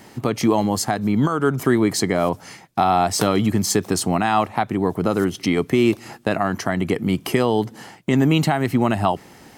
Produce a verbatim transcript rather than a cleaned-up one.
but you almost had me murdered three weeks ago. Uh, so you can sit this one out. Happy to work with others, G O P, that aren't trying to get me killed. In the meantime, if you want to help,